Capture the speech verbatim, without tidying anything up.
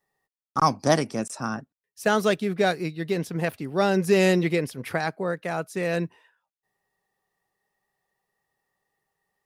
I'll bet it gets hot. Sounds like you've got you're getting some hefty runs in, you're getting some track workouts in.